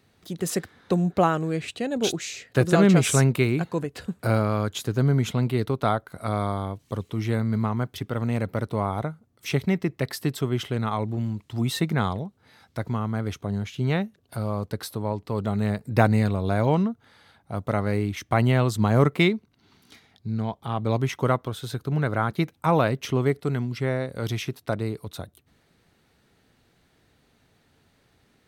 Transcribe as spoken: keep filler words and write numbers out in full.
Vrátíte se k tomu plánu ještě, nebo už čtete mi myšlenky na covid? Uh, čtete mi myšlenky, je to tak, uh, protože my máme připravený repertoár. Všechny ty texty, co vyšly na album Tvůj signál, tak máme ve španělštině. Uh, textoval to Danie, Daniel Leon, uh, pravej Španěl z Majorky. No a byla by škoda prostě se k tomu nevrátit, ale člověk to nemůže řešit tady odsaď.